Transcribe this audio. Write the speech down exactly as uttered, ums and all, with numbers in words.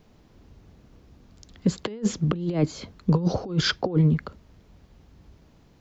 стс блядь глухой школьник